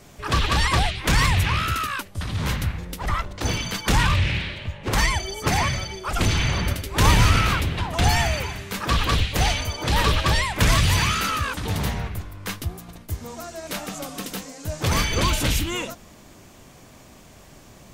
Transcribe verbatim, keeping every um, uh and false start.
조심히!